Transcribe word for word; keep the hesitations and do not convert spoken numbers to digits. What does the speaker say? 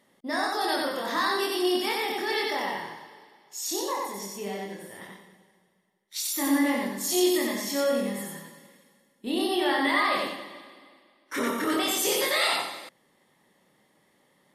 のこのこと反撃に出てくるから始末してやるのさ。貴様らの小さな勝利など意味はない。ここで沈め。